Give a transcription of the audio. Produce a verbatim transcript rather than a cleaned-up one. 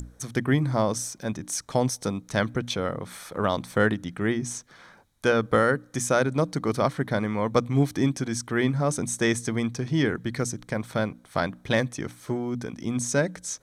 Of the greenhouse and its constant temperature of around thirty degrees, the bird decided not to go to Africa anymore, but moved into this greenhouse and stays the winter here because it can find, find plenty of food and insects.